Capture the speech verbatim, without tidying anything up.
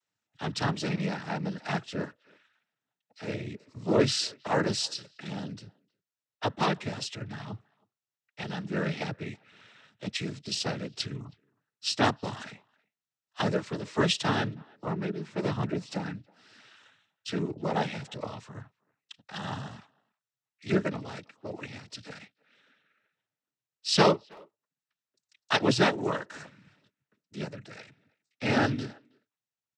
I'm Tom Zania. I'm an actor, a voice artist, and a podcaster now. And I'm very happy that you've decided to stop by, either for the first time or maybe for the hundredth time, to what I have to offer. Uh, you're going to like what we have today. So, I was at work the other day, and